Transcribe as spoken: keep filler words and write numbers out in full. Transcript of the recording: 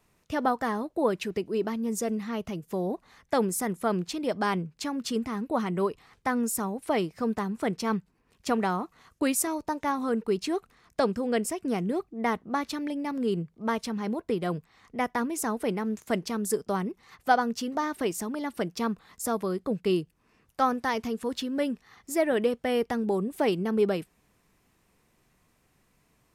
Theo báo cáo của Chủ tịch Ủy ban Nhân dân hai thành phố, tổng sản phẩm trên địa bàn trong chín tháng của Hà Nội tăng sáu phẩy không tám phần trăm. Trong đó, quý sau tăng cao hơn quý trước, tổng thu ngân sách nhà nước đạt ba trăm lẻ năm nghìn ba trăm hai mươi mốt tỷ đồng, đạt tám mươi sáu phẩy năm phần trăm dự toán và bằng chín mươi ba phẩy sáu mươi lăm phần trăm so với cùng kỳ. Còn tại thành phố Hồ Chí Minh, giê rờ đê pê tăng bốn phẩy năm mươi bảy